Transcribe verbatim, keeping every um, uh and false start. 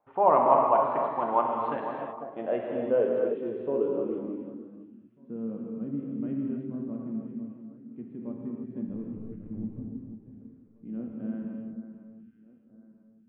far I'm off like six point one percent in eighteen days, which is solid. I mean, so maybe maybe this month I can get to about ten percent. That would be pretty awesome, you know. And